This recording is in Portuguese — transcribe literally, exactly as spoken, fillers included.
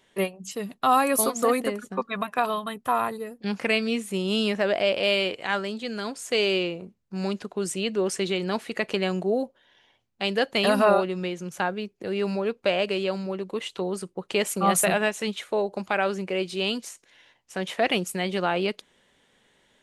Gente, ai, eu Com sou doida pra certeza. comer macarrão na Itália. Um cremezinho, sabe? É, é- além de não ser muito cozido, ou seja, ele não fica aquele angu, ainda tem o Aham. molho mesmo, sabe? E o molho pega e é um molho gostoso, porque assim, essa- Nossa. até se a gente for comparar os ingredientes, são diferentes, né, de lá e aqui.